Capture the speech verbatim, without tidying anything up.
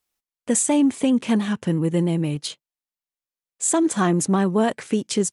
The same thing can happen with an image. Sometimes my work features